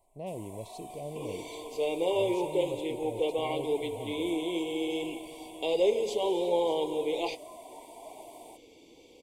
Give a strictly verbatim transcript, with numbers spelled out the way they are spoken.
Now you must sit down and eat. فما يكذبك بعد بالدين أليس الله بأحد